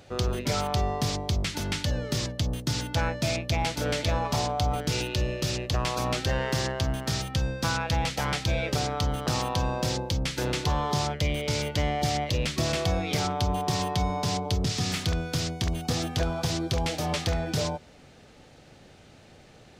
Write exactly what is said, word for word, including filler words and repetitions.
不要かき消すように当然晴れた気分のつもりでいくよ歌うのはベロ